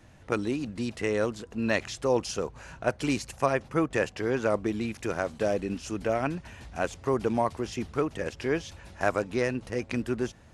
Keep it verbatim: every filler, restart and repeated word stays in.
Details next also. At least five protesters are believed to have died in Sudan as pro-democracy protesters have again taken to the